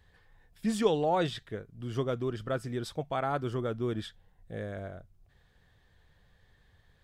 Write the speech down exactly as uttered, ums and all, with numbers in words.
fisiológica dos jogadores brasileiros comparado aos jogadores é,